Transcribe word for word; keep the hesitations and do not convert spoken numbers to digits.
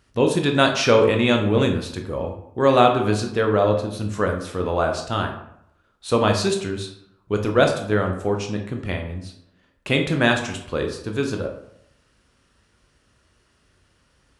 Those who did not show any unwillingness to go were allowed to visit their relatives and friends for the last time. So my sisters, with the rest of their unfortunate companions, came to Master's place to visit us.